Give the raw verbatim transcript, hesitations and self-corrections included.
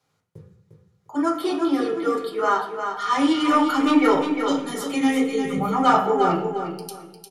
この菌による病気は灰色カメ病と名付けられているものが多い。